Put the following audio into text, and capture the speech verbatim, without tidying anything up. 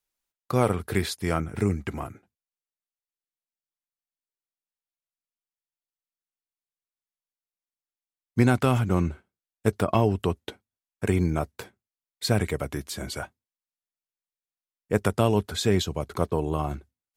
Carl Christian Rundman. Minä tahdon, että autot, rinnat särkevät itsensä, että talot seisovat katollaan